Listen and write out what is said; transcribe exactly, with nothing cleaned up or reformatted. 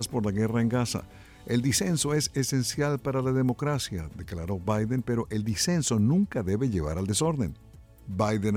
por la guerra en Gaza. El disenso es esencial para la democracia, declaró Biden, pero el disenso nunca debe llevar al desorden. Biden